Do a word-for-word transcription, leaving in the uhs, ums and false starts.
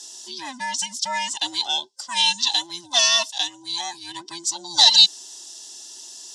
We are embarrassing stories, and we all cringe, and we laugh, and we are here to bring some light.